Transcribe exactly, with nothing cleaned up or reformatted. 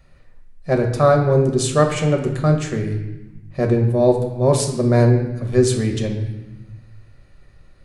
at a time when the disruption of the country had involved most of the men of his region.